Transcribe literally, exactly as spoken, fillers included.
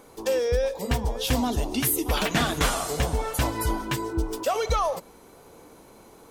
Shomale D C banana. Here we go.